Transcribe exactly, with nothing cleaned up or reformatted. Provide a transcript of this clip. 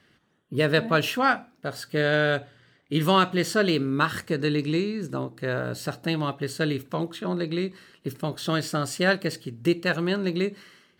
Il n'y avait ouais. pas le choix parce que ils vont appeler ça les marques de l'Église. Donc, euh, certains vont appeler ça les fonctions de l'Église, les fonctions essentielles, qu'est-ce qui détermine l'Église.